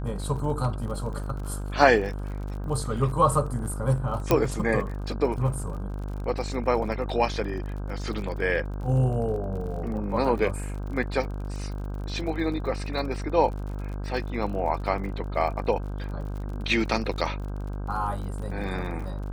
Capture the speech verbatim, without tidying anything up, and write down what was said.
ね、食後感と言いましょうか。はい。もしくは翌朝っていうんですかね。そうですね。ちょっと、ね、私の場合お腹壊したりするので、おー、うん、なのでめっちゃ霜降りの肉は好きなんですけど、最近はもう赤身とか、あと、はい、牛タンとか。ああ、いいですね。うん、